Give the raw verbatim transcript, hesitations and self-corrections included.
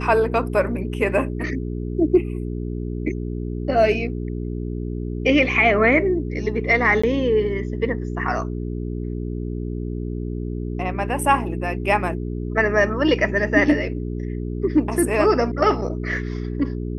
حلك اكتر من كده. طيب، ايه الحيوان اللي بيتقال عليه سفينة الصحراء؟ آه، ما ده سهل، ده الجمل. ما انا بقول لك اسئله سهله دايما. اسئله. شطوره، برافو.